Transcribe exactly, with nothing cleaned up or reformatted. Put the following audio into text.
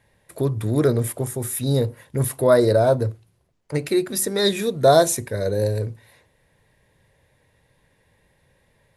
Ficou dura, não ficou fofinha, não ficou airada. Eu queria que você me ajudasse, cara. É,